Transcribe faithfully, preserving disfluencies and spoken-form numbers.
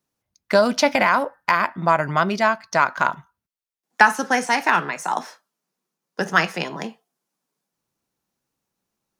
Go check it out at modern mommy doc dot com. That's the place I found myself with my family.